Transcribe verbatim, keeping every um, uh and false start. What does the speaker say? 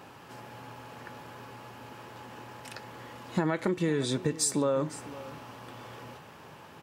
Yeah, my computer's a bit slow.